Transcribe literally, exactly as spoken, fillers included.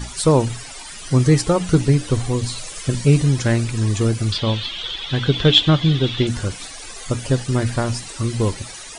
So, when they stopped to bathe the horse and ate and drank and enjoyed themselves, I could touch nothing that they touched, but kept my fast unbroken.